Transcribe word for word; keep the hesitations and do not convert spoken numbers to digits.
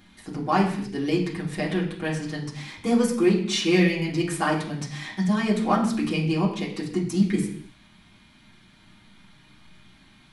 For the wife of the late Confederate president, there was great cheering and excitement, and I at once became the object of the deepest